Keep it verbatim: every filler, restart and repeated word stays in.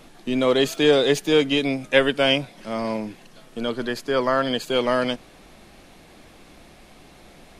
You know, they still they still getting everything, um, you know, because they're still learning, they're still learning.